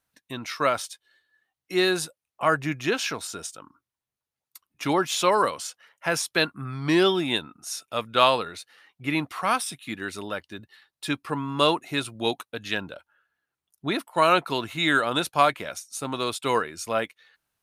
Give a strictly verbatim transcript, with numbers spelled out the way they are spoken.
entrust is our judicial system. George Soros has spent millions of dollars getting prosecutors elected to promote his woke agenda. We have chronicled here on this podcast some of those stories, like